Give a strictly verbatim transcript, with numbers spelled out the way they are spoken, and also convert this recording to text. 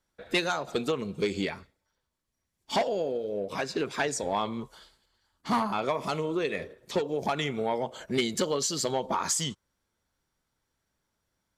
顶下分做两过去啊，吼、哦，还是拍手啊，哈，咁韩福瑞咧，透过翻译模啊，讲你这个是什么把戏？